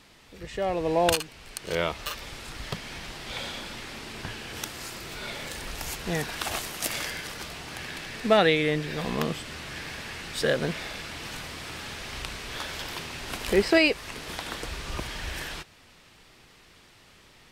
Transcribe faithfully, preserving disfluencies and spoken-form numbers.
Take a shot of the log. Yeah. Yeah. About eight inches almost. Seven. Pretty sweet.